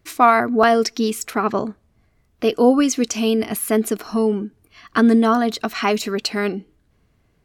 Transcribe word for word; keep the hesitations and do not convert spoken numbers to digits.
far wild geese travel, they always retain a sense of home and the knowledge of how to return.